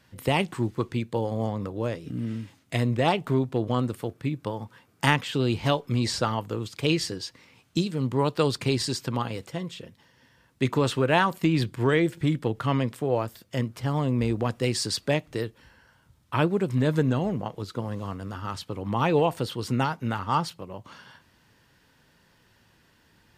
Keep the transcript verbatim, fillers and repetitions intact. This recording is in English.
that group of people along the way. Mm. And that group of wonderful people actually helped me solve those cases, even brought those cases to my attention. Because without these brave people coming forth and telling me what they suspected, I would have never known what was going on in the hospital. My office was not in the hospital.